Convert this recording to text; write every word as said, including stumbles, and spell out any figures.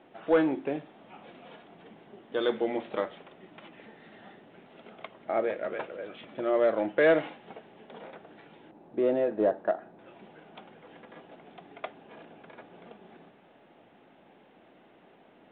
fuente, ya les voy a mostrar. A ver, a ver, a ver, si no me voy a romper. Viene de acá.